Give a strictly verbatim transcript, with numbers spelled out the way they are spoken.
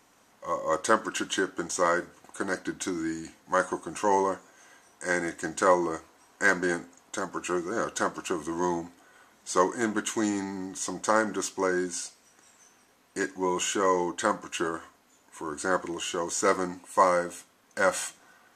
a, a temperature chip inside connected to the microcontroller, and it can tell the ambient temperature, the you know, temperature of the room. So in between some time displays, it will show temperature. For example, it will show seven five F